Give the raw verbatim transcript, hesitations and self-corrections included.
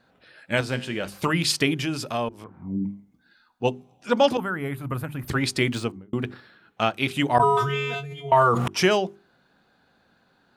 It has essentially uh, three stages of, well, there are multiple variations, but essentially three stages of mood. Uh, if you are green, then you are chill.